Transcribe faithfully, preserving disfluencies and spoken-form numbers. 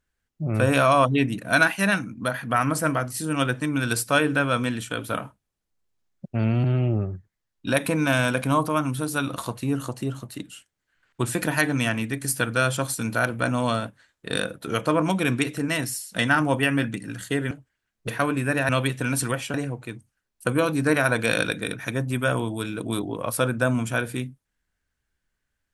مم. فهي اه هي دي. انا احيانا بح- بعد مثلا بعد سيزون ولا اتنين من الستايل ده بمل شويه بصراحه. مم. لكن لكن هو طبعا المسلسل خطير خطير خطير. والفكره حاجه ان يعني ديكستر ده شخص انت عارف بقى ان هو آه، يعتبر مجرم بيقتل ناس. اي نعم هو بيعمل بي- الخير، بيحاول يداري على ان هو بيقتل الناس الوحشه عليها وكده. فبيقعد يداري على جا- على جا- الحاجات دي بقى وال- و- واثار الدم ومش عارف ايه.